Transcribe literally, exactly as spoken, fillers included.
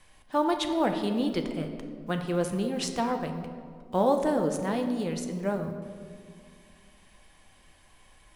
How much more he needed it when he was near starving, all those nine years in Rome.